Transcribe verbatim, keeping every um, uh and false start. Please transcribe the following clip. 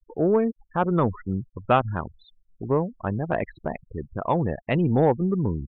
I've always had a notion of that house, although I never expected to own it any more than the moon.